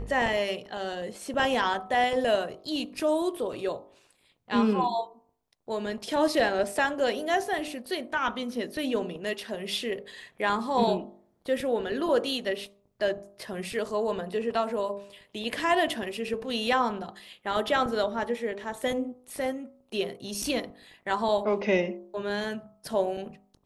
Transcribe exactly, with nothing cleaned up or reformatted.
在呃西班牙待了一周左右，然嗯后我们挑选了三个应该算是最大并且最有名的城市，然嗯后就是我们落地的是的城市和我们就是到时候离开的城市是不一样的。然后这样子的话，就是它三三点一线，然后，OK。我们从